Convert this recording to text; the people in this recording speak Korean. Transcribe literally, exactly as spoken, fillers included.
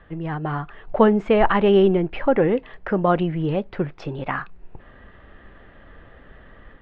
말미암아 권세 아래에 있는 표를 그 머리 위에 둘지니라.